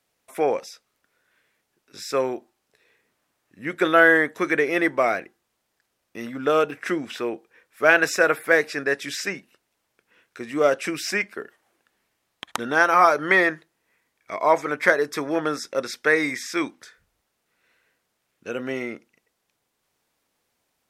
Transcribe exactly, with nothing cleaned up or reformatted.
force. So you can learn quicker than anybody, and you love the truth. So find the satisfaction that you seek, because you are a true seeker. The nine of hearts men are often attracted to women of the spade suit. That I mean,